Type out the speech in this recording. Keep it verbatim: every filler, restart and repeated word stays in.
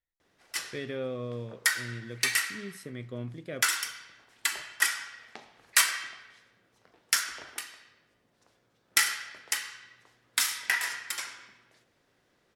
Pero eh, lo que sí se me complica...